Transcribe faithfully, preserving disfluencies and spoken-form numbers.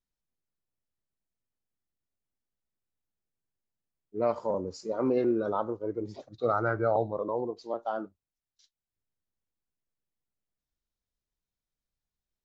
لا خالص يا عم، ايه الالعاب الغريبه اللي انت بتقول عليها دي يا عمر؟ انا عمري ما سمعت عنها.